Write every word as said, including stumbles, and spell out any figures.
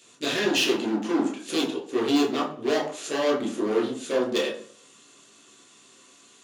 The handshaking proved fatal, for he had not walked far before he fell dead.